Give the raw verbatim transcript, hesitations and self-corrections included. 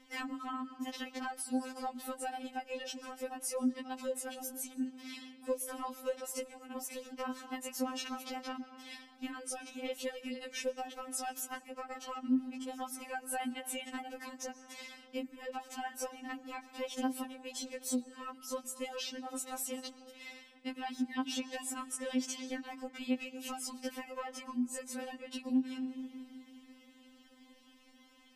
Der Mohammed der strikte Natur kommt von seiner evangelischen Konfirmation im April zweitausendsieben. Kurz darauf wird aus dem Jungen aus Griechenbach ein Sexualstraftäter. Der Mann soll die Elfjährige im Schwimmbad von Zeugs angebaggert haben, mit ihr rausgegangen sein, erzählt eine Bekannte. Im Mühlbachtal soll ihn ein Jagdpächter von dem Mädchen gezogen haben, sonst wäre Schlimmeres passiert. Im gleichen Jahr schickt das Amtsgericht Jan Kopie wegen versuchter Vergewaltigung, sexueller Nötigung.